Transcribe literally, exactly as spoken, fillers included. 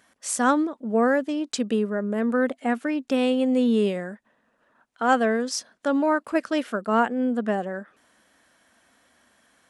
some worthy to be remembered every day in the year, others the more quickly forgotten the better.